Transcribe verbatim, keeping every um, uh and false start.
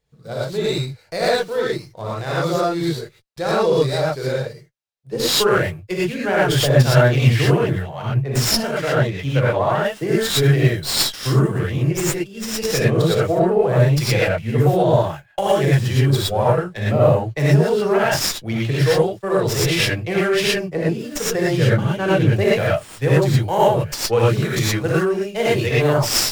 That's me, ad-free, on Amazon Music. Download the app today. This spring, if you'd rather spend time enjoying your lawn instead of trying to keep it alive, there's good news. TruGreen is the easiest and most affordable way to get a beautiful lawn. All you have to do is water and mow, and they'll do the rest. Weed control, fertilization, aeration, and even some things you might not even think of. They'll do all of it, while you can do literally anything else.